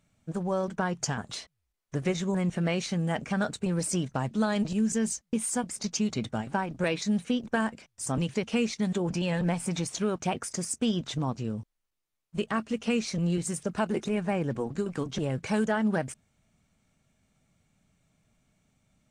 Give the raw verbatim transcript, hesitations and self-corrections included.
The World by Touch. The visual information that cannot be received by blind users is substituted by vibration feedback, sonification and audio messages through a text-to-speech module. The application uses the publicly available Google Geocoding web